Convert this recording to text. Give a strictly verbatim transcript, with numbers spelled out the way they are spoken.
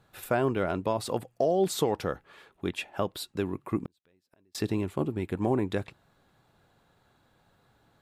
founder and boss of AllSorter, which helps the recruitment space, and is sitting in front of me. Good morning, Declan.